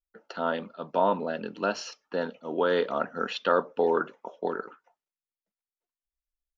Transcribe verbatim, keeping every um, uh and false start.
time a bomb landed less than away on her starboard quarter.